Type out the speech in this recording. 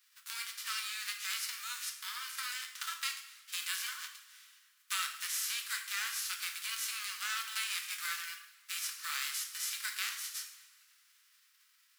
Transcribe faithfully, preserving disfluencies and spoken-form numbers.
going to tell you that Jason moves on from that topic. He does not. But the secret guests, okay, begin singing loudly if you'd rather be surprised. The secret guests.